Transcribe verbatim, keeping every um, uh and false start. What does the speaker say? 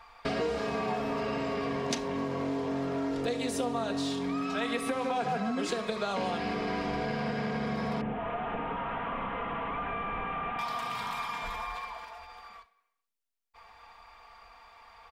Thank you so much. Thank you so much. For Champagne Babylon.